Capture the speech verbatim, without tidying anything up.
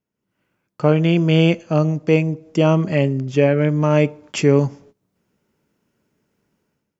Corrinne May Ang Peng Tiam and Jeremiah Choy